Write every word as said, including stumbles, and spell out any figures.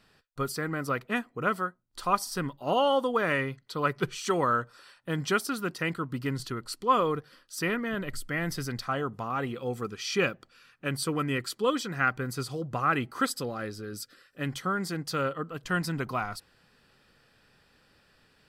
But Sandman's like, eh, whatever. Tosses him all the way to like the shore. And just as the tanker begins to explode, Sandman expands his entire body over the ship. And so when the explosion happens, his whole body crystallizes and turns into or uh, turns into glass.